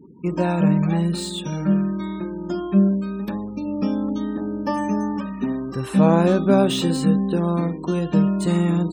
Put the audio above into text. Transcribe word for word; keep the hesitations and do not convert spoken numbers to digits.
that I missed her. The fire brushes the dark with a dance.